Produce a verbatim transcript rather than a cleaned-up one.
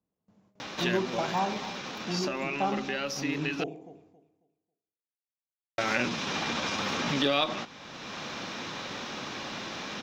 सवाल नंबर बयासी जवाब